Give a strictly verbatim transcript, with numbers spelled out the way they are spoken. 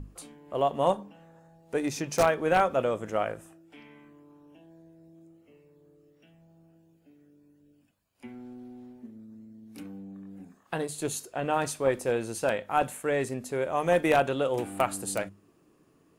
a lot more, but you should try it without that overdrive. And it's just a nice way to, as I say, add phrase into it, or maybe add a little faster second.